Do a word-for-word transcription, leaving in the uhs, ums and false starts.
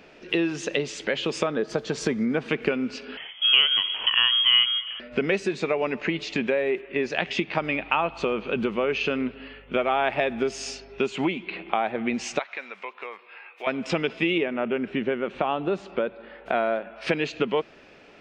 is a special Sunday. It's such a significant... The message that I want to preach today is actually coming out of a devotion that I had this, this week. I have been stuck in the book of First Timothy, and I don't know if you've ever found this, but uh, finished the book.